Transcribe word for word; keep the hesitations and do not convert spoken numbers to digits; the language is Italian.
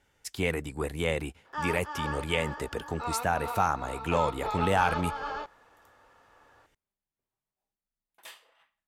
Schiere di guerrieri diretti in Oriente per conquistare fama e gloria con le armi,